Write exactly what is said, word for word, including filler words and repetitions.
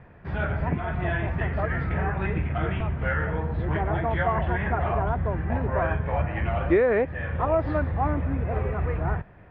Service in nineteen eighty-six, it is currently the only variable sweep-wing geometry aircraft operated by the United States. Yeah. I wasn't, I wasn't editing up with that.